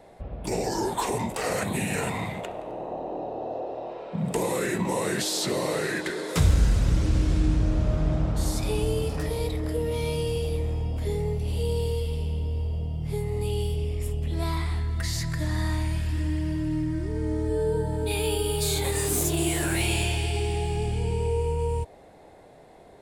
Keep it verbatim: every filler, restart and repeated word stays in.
Our companion by my side. Sacred grave beneath, beneath black sky. Nation's fury.